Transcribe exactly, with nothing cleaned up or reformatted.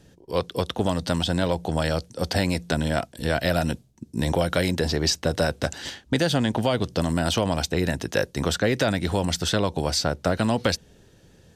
oot, oot kuvannut tämmöisen elokuvan ja oot, oot hengittänyt ja, ja elänyt niin kuin aika intensiivisesti tätä, että miten se on niin kuin vaikuttanut meidän suomalaisten identiteettiin, koska itse ainakin huomasi tuossa elokuvassa, että aika nopeasti